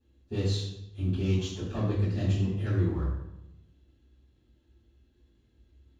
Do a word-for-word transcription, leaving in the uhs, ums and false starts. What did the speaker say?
This engaged the public attention everywhere.